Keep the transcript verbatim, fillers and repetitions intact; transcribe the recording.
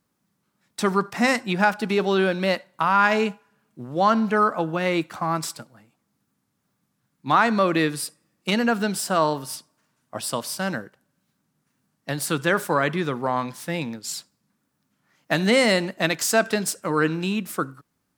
To repent, you have to be able to admit, I wander away constantly. My motives in and of themselves are self-centered. And so therefore I do the wrong things. And then an acceptance or a need for